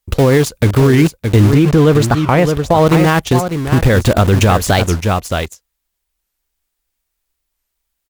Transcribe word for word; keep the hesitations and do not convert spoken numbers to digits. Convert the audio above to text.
employers agree Indeed delivers the highest quality matches compared to other job sites.